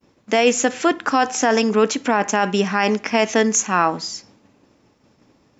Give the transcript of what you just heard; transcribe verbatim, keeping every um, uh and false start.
There is a food court selling Roti Prata behind Cathern's house.